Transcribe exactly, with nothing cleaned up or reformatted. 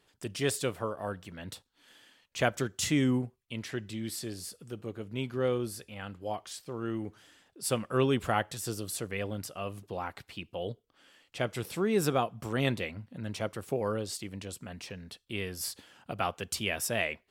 the gist of her argument. Chapter two introduces the Book of Negroes and walks through some early practices of surveillance of Black people. Chapter three is about branding, and then chapter four, as Stephen just mentioned, is about the T S A.